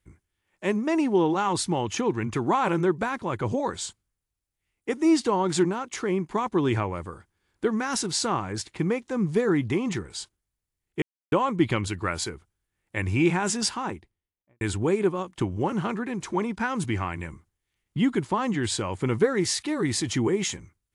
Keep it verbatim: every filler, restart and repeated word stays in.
and many will allow small children to ride on their back like a horse. If these dogs are not trained properly, however, their massive size can make them very dangerous. If a dog becomes aggressive, and he has his height and his weight of up to one hundred twenty pounds behind him, you could find yourself in a very scary situation.